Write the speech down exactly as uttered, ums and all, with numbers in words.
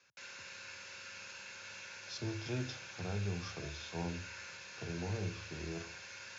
смотреть радио шансон прямой эфир